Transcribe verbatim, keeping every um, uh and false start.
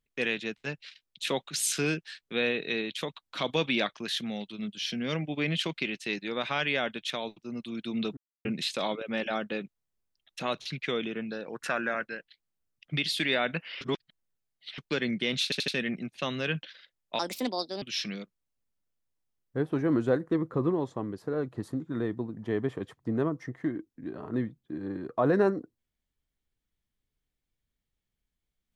derecede çok sığ ve e, çok kaba bir yaklaşım olduğunu düşünüyorum. Bu beni çok irite ediyor ve her yerde çaldığını duyduğumda işte A V M'lerde, tatil köylerinde, otellerde, bir sürü yerde çocukların, gençlerin, insanların algısını bozduğunu düşünüyorum. Evet hocam, özellikle bir kadın olsam mesela kesinlikle Label C beş açıp dinlemem. Çünkü yani e, alenen